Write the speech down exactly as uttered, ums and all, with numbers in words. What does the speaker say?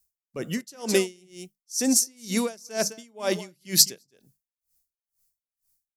But you tell me, Cincy, U S F, B Y U, Houston.